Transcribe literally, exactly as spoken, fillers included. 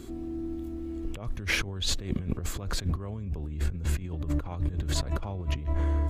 Doctor Shore's statement reflects a growing belief in the field of cognitive psychology